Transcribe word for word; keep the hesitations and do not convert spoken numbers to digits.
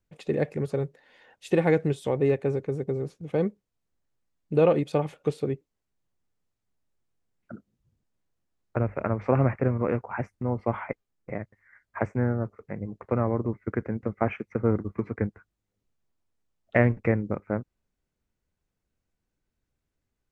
اشتري اكل مثلا، اشتري حاجات من السعوديه، كذا كذا كذا، فاهم؟ ده رايي بصراحه في القصه دي. انا ف... انا بصراحه محترم رايك وحاسس ان هو صح يعني. حاسس ان انا يعني مقتنع برضه بفكره ان انت ما ينفعش تسافر غير بفلوسك انت، ايا كان بقى، فاهم؟